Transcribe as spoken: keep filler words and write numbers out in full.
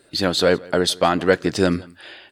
You know, so I, I respond directly to them.